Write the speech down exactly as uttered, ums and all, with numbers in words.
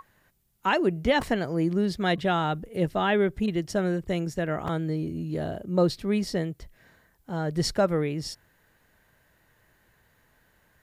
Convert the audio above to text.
I would definitely lose my job if I repeated some of the things that are on the uh, most recent uh, discoveries.